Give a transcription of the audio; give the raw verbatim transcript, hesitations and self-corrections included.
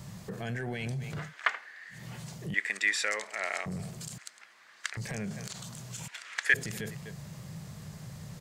underwing, you can do so. Um, I'm kind of fifty fifty.